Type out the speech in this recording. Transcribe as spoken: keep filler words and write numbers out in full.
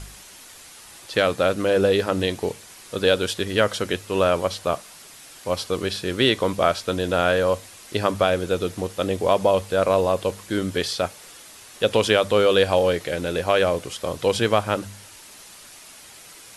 sieltä, että meillä ei ihan niinku, no tietysti jaksokin tulee vasta, vasta vissiin viikon päästä, niin nämä ei ole ihan päivitetyt, mutta niinku About ja rallaa top kympissä. Ja tosiaan toi oli ihan oikein, eli hajautusta on tosi vähän.